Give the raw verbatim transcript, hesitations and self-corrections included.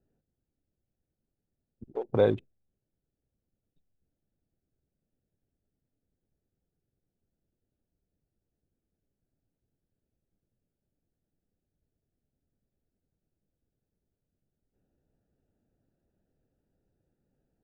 no prédio.